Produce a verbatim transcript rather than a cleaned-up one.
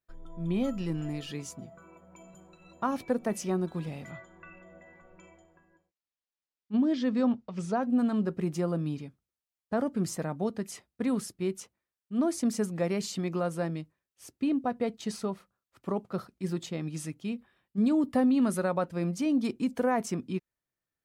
медленной жизни. Автор Татьяна Гуляева. Мы живем в загнанном до предела мире. Торопимся работать, преуспеть, носимся с горящими глазами, спим по пять часов, в пробках изучаем языки, неутомимо зарабатываем деньги и тратим их,